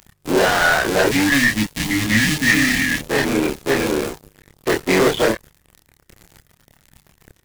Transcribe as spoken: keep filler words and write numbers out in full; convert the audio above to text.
la, la libre disponibilità del, del testigo